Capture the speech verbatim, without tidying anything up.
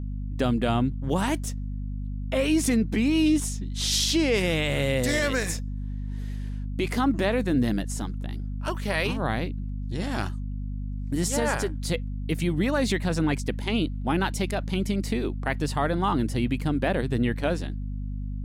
dum-dum. What? A's and B's? Shit. Damn it. Become better than them at something. Okay. All right. Yeah. This yeah. says to, to if you realize your cousin likes to paint, why not take up painting too? Practice hard and long until you become better than your cousin.